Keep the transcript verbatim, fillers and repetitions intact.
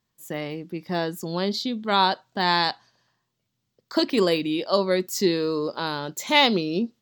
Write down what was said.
say, because when she brought that cookie lady over to uh, Tammy,